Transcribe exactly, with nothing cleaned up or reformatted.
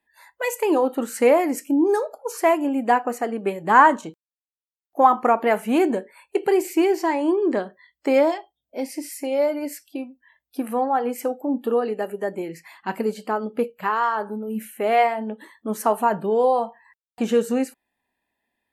Mas tem outros seres que não conseguem lidar com essa liberdade, com a própria vida, e precisa ainda ter esses seres que, que vão ali ser o controle da vida deles. Acreditar no pecado, no inferno, no Salvador, que Jesus